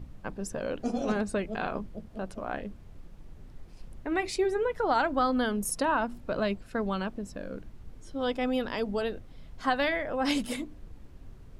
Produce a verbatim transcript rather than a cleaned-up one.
episode. And I was like, oh, that's why. And like she was in like a lot of well-known stuff, but like for one episode. So like I mean I wouldn't Heather like